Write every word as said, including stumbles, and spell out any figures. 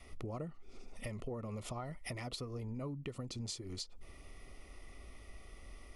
water and pour it on the fire, and absolutely no difference ensues.